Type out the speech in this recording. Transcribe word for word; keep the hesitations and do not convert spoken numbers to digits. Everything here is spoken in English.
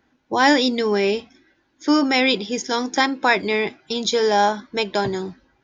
While in Niue, Fu married his longtime partner Angela McDonnell.